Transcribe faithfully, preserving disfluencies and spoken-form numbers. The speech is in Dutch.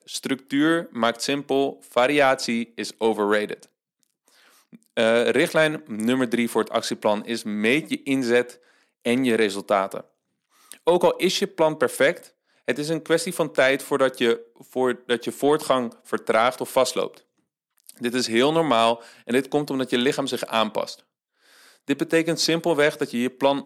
Structuur maakt simpel, variatie is overrated. Uh, richtlijn nummer drie voor het actieplan is meet je inzet en je resultaten. Ook al is je plan perfect, het is een kwestie van tijd voordat je, voordat je voortgang vertraagt of vastloopt. Dit is heel normaal en dit komt omdat je lichaam zich aanpast. Dit betekent simpelweg dat je je plan